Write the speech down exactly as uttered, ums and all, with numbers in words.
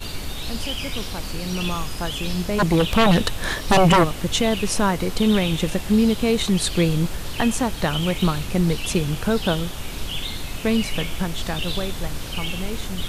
and set Little Fuzzy and Mama Fuzzy and Baby upon it, then drew up a chair beside it in range of the communication screen, and sat down with Mike and Mitzi and Coco. Rainsford punched out a wavelength combination.